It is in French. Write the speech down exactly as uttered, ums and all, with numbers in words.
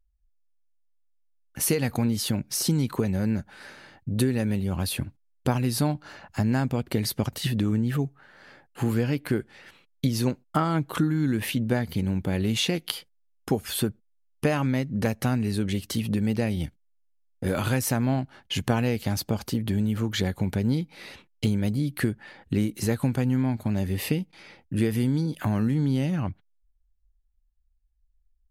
C'est la condition sine qua non de l'amélioration. Parlez-en à n'importe quel sportif de haut niveau. Vous verrez qu'ils ont inclus le feedback et non pas l'échec pour se permettre d'atteindre les objectifs de médaille. Euh, récemment, je parlais avec un sportif de haut niveau que j'ai accompagné et il m'a dit que les accompagnements qu'on avait faits lui avaient mis en lumière